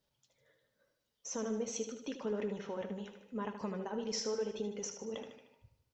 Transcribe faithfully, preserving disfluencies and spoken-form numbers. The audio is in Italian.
Sono ammessi tutti i colori uniformi, ma raccomandabili solo le tinte scure.